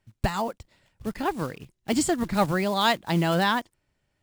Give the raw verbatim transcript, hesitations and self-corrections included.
about recovery. I just said recovery a lot. I know that.